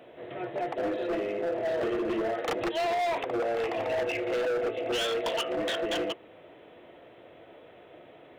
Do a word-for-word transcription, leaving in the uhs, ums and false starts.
Contact us state of the art display, natural display.